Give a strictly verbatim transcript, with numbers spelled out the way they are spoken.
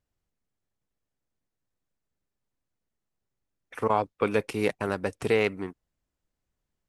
رعب؟ بقول لك ايه، انا بترعب من